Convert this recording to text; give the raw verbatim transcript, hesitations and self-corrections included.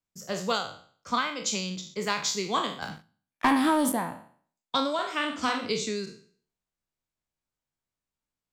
as well. Climate change is actually one of them. And how is that? On the one hand, climate issues